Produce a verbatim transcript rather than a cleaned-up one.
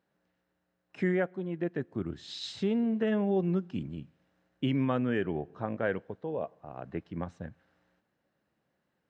旧約に出てくる神殿を抜きにインマヌエルを考えることはできません。